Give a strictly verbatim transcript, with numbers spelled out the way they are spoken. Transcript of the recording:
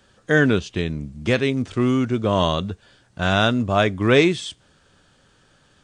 earnest in getting through to God, and by grace